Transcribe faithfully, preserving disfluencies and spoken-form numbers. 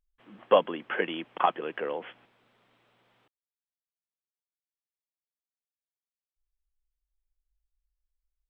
bubbly, pretty, popular girls.